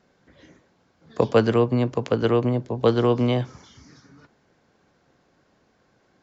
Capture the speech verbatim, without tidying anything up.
поподробнее поподробнее поподробнее